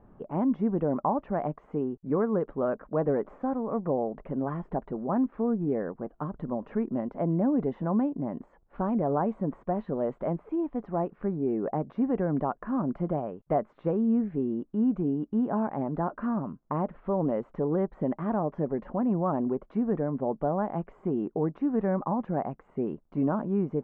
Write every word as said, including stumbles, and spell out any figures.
And Juvederm Ultra X C. Your lip look, whether it's subtle or bold, can last up to one full year with optimal treatment and no additional maintenance. Find a licensed specialist and see if it's right for you at Juvederm dot com today. That's J U V E D E R M dot com. Add fullness to lips in adults over twenty-one with Juvederm Volbella X C or Juvederm Ultra X C. Do not use if